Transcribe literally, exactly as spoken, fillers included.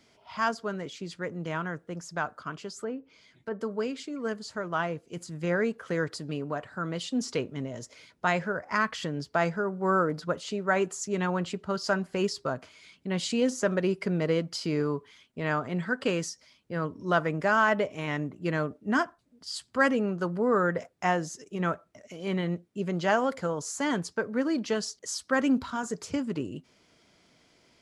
has one that she's written down or thinks about consciously, but the way she lives her life, it's very clear to me what her mission statement is by her actions, by her words, what she writes, you know, when she posts on Facebook. You know, she is somebody committed to, you know, in her case, you know, loving God and, you know, not spreading the word as, you know, in an evangelical sense, but really just spreading positivity.